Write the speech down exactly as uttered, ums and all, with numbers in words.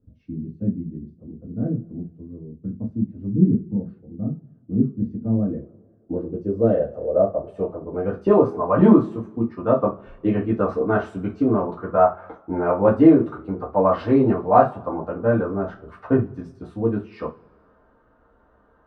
кичились, обиделись там и так далее, потому что уже предпосылки же были в прошлом, да, но их пресекал Олег. Может быть, из-за этого, да, там все как бы навертелось, навалилось все в кучу, да, там, и какие-то, знаешь, субъективно, вот когда владеют каким-то положением, властью там и так далее, знаешь, как в правительстве сводят счет.